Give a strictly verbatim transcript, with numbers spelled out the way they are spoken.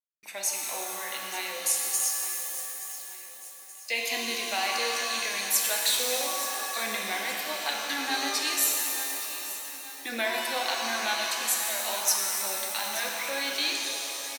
crossing over in meiosis. They can be divided either in structural or numerical abnormalities. Numerical abnormalities are also called aneuploidy,